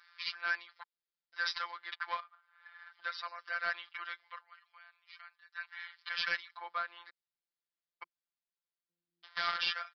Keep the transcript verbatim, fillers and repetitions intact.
شنانی دەستەوە گرتووە دەسەڵاتدارانی تورک بڕوای خۆیان نیشان دەدەن کە شەریک کۆبانی هاشا